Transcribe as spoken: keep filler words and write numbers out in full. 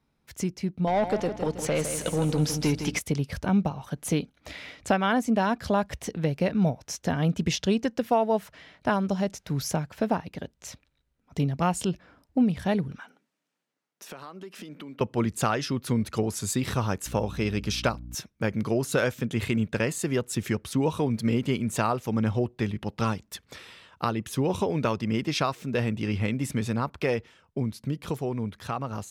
Zeit heute Morgen der Prozess rund ums Tötungsdelikt am Bauchensee. Zwei Männer sind angeklagt wegen Mord. Der eine bestreitet den Vorwurf, der andere hat die Aussage verweigert. Martina Brassel und Michael Ullmann. Die Verhandlung findet unter Polizeischutz und grossen Sicherheitsvorkehrungen statt. Wegen grossen öffentlichen Interesse wird sie für Besucher und Medien in den Saal von einem Hotel übertragen. Alle Besucher und auch die Medienschaffenden mussten ihre Handys abgeben und die Mikrofone und Kameras